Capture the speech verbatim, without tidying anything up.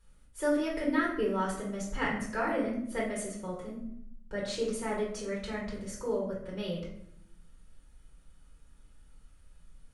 Sylvia could not be lost in Miss Patten's garden, said Missus Fulton, but she decided to return to the school with the maid.